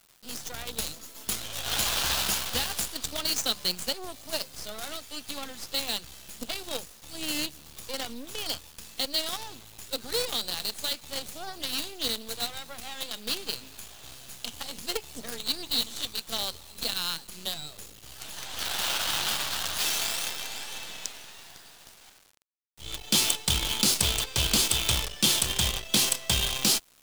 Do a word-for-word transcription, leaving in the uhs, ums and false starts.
He's driving. That's the twenty-somethings. They will quit, sir. I don't think you understand. They will leave in a minute. And they all agree on that. It's like they formed a union without ever having a meeting. And I think their union should be called Yeah, No.